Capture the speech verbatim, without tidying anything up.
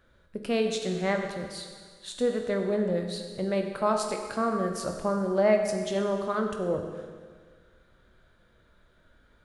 The caged inhabitants stood at their windows and made caustic comments upon the legs and general contour